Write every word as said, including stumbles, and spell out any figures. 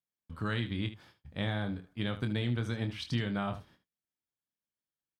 gravy. And, you know, if the name doesn't interest you enough,